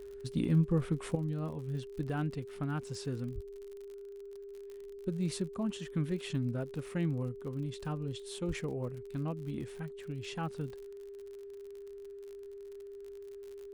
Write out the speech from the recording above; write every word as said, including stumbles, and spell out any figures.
was the imperfect formula of his pedantic fanaticism, but the subconscious conviction that the framework of an established social order cannot be effectually shattered.